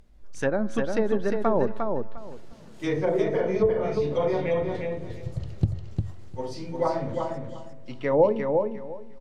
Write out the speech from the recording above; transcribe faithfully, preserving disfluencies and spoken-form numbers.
serán subsedes del FAOT, que se habían perdido transitoriamente por cinco años, y que hoy, que hoy